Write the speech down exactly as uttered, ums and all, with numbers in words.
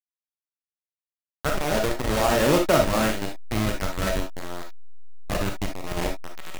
I don't know why. I looked online and it seemed like I'm writing for other people.